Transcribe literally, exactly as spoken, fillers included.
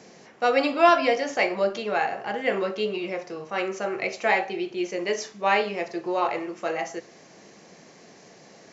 But when you grow up, you're just like working what. Other than working, you have to find some extra activities, and that's why you have to go out and look for lessons.